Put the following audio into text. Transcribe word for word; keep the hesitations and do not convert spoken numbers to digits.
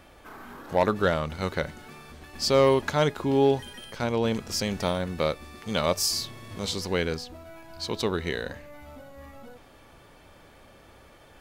Water ground, okay. So, kind of cool, kind of lame at the same time, but, you know, that's, that's just the way it is. So what's over here?